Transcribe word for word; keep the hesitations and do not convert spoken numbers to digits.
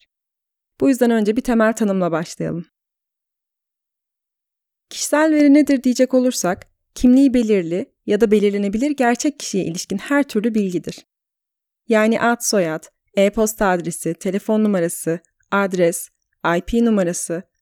Bu yüzden önce bir temel tanımla başlayalım. Kişisel veri nedir diyecek olursak, kimliği belirli ya da belirlenebilir gerçek kişiye ilişkin her türlü bilgidir. Yani ad, soyad, e-posta adresi, telefon numarası, adres, I P numarası,